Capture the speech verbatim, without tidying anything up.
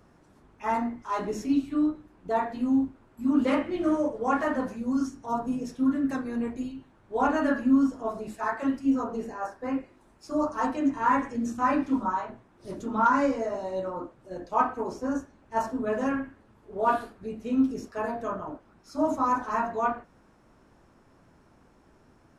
and I beseech you that you you let me know what are the views of the student community, what are the views of the faculties on this aspect, so I can add insight to my uh, to my uh, you know uh, thought process as to whether what we think is correct or not. So far, I have got